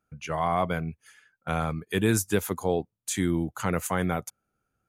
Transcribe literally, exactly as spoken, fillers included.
job. And um, it is difficult to kind of find that